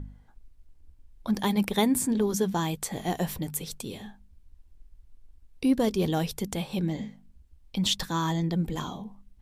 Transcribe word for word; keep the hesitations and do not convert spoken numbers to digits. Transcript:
und eine grenzenlose Weite eröffnet sich dir. Über dir leuchtet der Himmel in strahlendem Blau,